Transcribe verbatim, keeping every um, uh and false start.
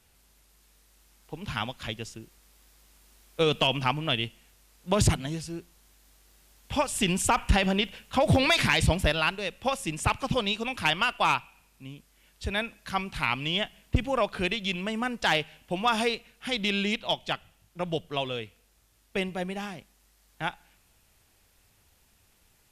ผมถามว่าใครจะซื้อเออตอบถามผมหน่อยดิบริษัทไหนจะซื้อเพราะสินทรัพย์ไทยพาณิชย์เขาคงไม่ขายสองแสนล้านด้วยเพราะสินทรัพย์ก็เท่านี้เขาต้องขายมากกว่านี้ฉะนั้นคำถามนี้ที่พวกเราเคยได้ยินไม่มั่นใจผมว่าให้ให้ดีลีทออกจากระบบเราเลยเป็นไปไม่ได้นะ